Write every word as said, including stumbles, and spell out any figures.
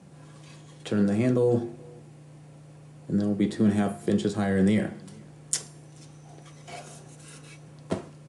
turn the handle, and then we'll be two and a half inches higher in the air.